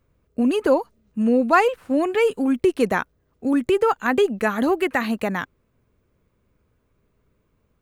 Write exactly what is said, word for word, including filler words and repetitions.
ᱩᱱᱤ ᱫᱚ mobile phone ᱨᱮᱭ ᱩᱞᱴᱤ ᱠᱮᱫᱟ ᱾ ᱩᱞᱴᱤ ᱫᱚ ᱟᱹᱰᱤ ᱜᱟᱲᱚ ᱜᱮ ᱛᱟᱦᱮᱸ ᱠᱟᱱᱟ ᱾